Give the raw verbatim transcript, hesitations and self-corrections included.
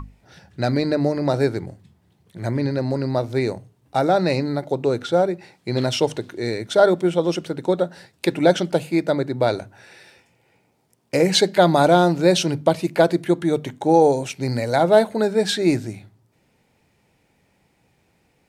Να μην είναι μόνιμα δίδυμο. Να μην είναι μόνιμα δύο. Αλλά ναι, είναι ένα κοντό εξάρι, είναι ένα soft εξάρι, ο οποίος θα δώσει επιθετικότητα και τουλάχιστον ταχύτητα με την μπάλα. Ε, σε Καμαρά, αν δέσουν, υπάρχει κάτι πιο ποιοτικό στην Ελλάδα, έχουν δέσει ήδη.